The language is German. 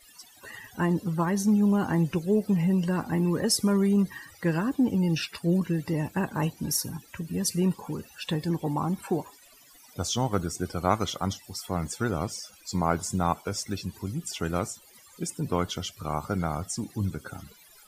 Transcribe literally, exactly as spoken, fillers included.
Ein Waisenjunge, ein Drogenhändler, ein U S-Marine geraten in den Strudel der Ereignisse. Tobias Lehmkuhl stellt den Roman vor. Das Genre des literarisch anspruchsvollen Thrillers, zumal des nahöstlichen Polit-Thrillers, ist in deutscher Sprache nahezu unbekannt.